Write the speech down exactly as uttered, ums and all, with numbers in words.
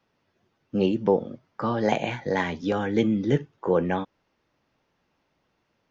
Nghĩ bụng có lẽ là do linh lực của nó